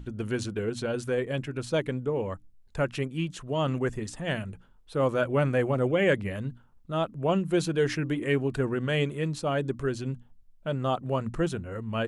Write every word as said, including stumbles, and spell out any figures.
the visitors as they entered a second door, touching each one with his hand, so that when they went away again, not one visitor should be able to remain inside the prison, and not one prisoner might